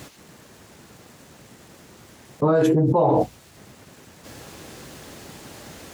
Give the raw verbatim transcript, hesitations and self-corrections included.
Ouais, je comprends.